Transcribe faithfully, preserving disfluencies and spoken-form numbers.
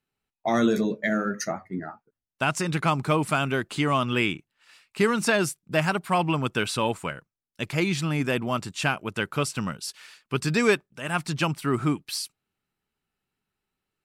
our little error tracking app. That's Intercom co-founder Kieran Lee. Kieran says they had a problem with their software. Occasionally they'd want to chat with their customers, but to do it, they'd have to jump through hoops.